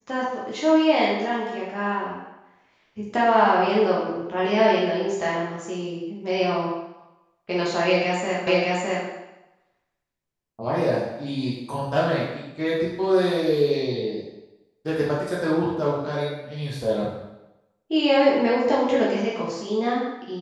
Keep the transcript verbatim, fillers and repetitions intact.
Estás- Yo bien, tranqui acá. Estaba viendo, en realidad viendo Instagram, así, medio que no sabía qué hacer, qué hacer. Vaya, y contame, ¿y qué tipo de, de temática te gusta buscar en, en Instagram? Y a mí me gusta mucho lo que es de cocina